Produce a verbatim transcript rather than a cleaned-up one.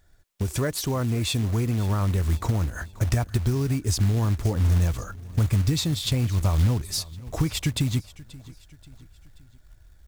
With threats to our nation waiting around every corner, adaptability is more important than ever. When conditions change without notice, quick strategic